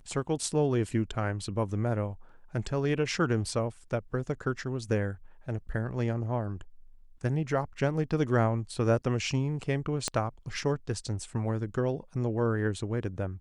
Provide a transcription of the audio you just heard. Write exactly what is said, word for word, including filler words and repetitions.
circled slowly a few times above the meadow until he had assured himself that Bertha Kircher was there and apparently unharmed. Then he dropped gently to the ground so that the machine came to a stop a short distance from where the girl and the warriors awaited them.